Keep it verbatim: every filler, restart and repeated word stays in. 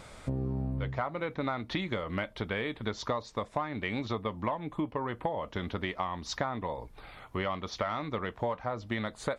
The Cabinet in Antigua met today to discuss the findings of the Blum-Cooper report into the arms scandal. We understand the report has been accepted